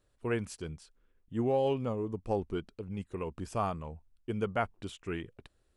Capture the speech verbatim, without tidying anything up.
For instance, you all know the pulpit of Niccolo Pisano in the baptistry at